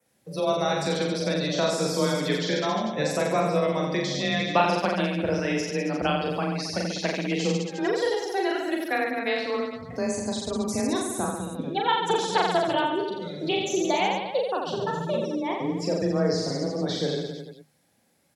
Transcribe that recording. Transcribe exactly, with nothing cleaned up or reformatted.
Bardzo ładna akcja, żeby spędzić czas ze swoją dziewczyną. Jest tak bardzo romantycznie. Bardzo fajna impreza jest, kiedy naprawdę fajnie spędzić taki wieczór. No myślę, że to jest fajna rozrywka jak na wieczór. To jest jakaś promocja miasta. Nie mam co szczerze zrobić, więc idę i patrzę na filmie. Inicjatywa jest fajna, bo na świecie